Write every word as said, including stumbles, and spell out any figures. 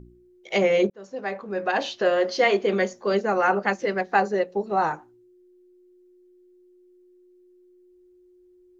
É, então você vai comer bastante. E aí tem mais coisa lá, no caso você vai fazer por lá.